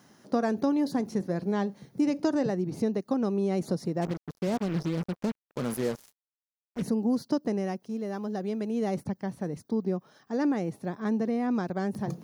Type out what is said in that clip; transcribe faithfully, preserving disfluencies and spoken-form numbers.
Doctor Antonio Sánchez Bernal, director de la División de Economía y Sociedad del I C E A. Buenos días, doctor. Buenos días. Es un gusto tener aquí, le damos la bienvenida a esta casa de estudio a la maestra Andrea Marván Salcedo,